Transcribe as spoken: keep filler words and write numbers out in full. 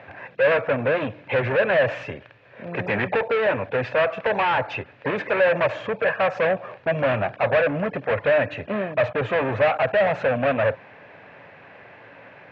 ela também rejuvenesce. Porque tem licopeno, tem extrato de tomate. Por isso que ela é uma super ração humana. Agora é muito importante hum. as pessoas usar até a ração humana